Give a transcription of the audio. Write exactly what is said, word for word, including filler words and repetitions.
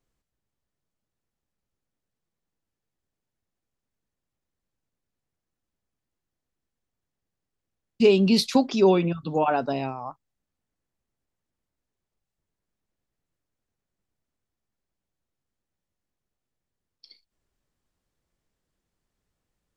Cengiz çok iyi oynuyordu bu arada ya.